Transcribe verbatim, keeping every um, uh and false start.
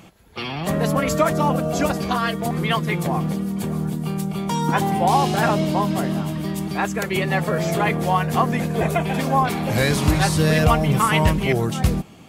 This one, he starts off with just time. We don't take walks. That's ball. That on the bump right now. That's going to be in there for a strike one of the two one. As we That's said on the front porch,